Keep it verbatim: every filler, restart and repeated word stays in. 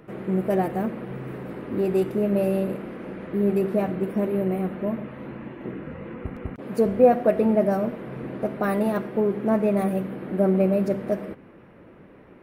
निकल आता। ये देखिए मैं ये देखिए आप दिखा रही हूँ मैं आपको। जब भी आप कटिंग लगाओ तब पानी आपको उतना देना है गमले में जब तक